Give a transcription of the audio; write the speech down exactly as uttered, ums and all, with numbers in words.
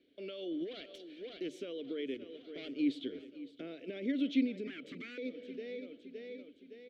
know what is celebrated on Easter. Uh, now, here's what you need to know. Today, today, today, today.